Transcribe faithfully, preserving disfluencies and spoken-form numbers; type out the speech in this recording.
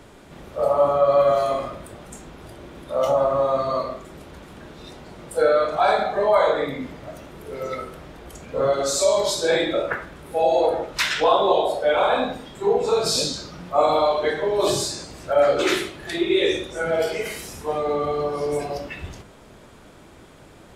Uh, uh, uh, I'm providing uh, uh, source data for one of the users uh, because uh, if, create, uh, if uh,